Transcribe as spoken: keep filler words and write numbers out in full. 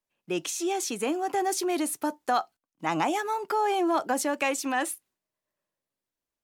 歴史や自然を楽しめるスポット、長屋門公園をご紹介します。